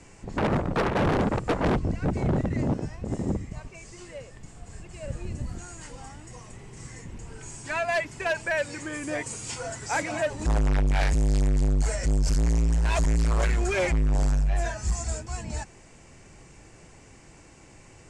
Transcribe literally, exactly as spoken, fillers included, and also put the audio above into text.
Y'all ain't stuck better than me, nigga. I can let you I'm pretty weak.